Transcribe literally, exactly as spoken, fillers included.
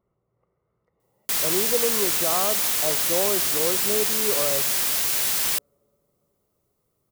And even in your job, as dull as yours may be, or as